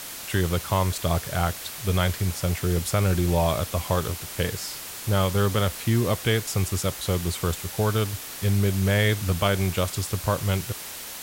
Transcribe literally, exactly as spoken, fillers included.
of the Comstock Act, the nineteenth century obscenity law, at the heart of the case. Now, there have been a few updates since this episode was first recorded. In mid-May, the Biden Justice Department